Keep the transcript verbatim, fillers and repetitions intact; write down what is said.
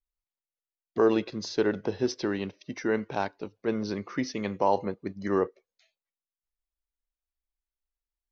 Burley considered the history and future impact of Britain's increasing involvement with Europe.